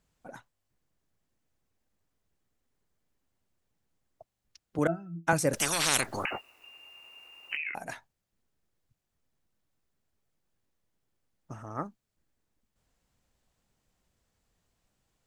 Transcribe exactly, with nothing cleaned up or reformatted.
Voilà. Pura acertijo hardcore. Para. Ajá.